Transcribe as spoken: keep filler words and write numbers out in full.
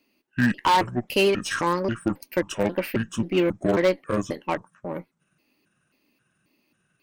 He advocated strongly for photography to be regarded as an art form.